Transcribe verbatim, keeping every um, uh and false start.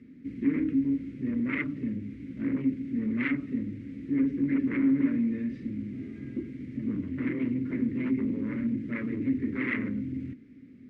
They're locked in. I mean, they're locked in. There's the men doing this, and, and finally he couldn't take it more, and he felt like he hit the guard.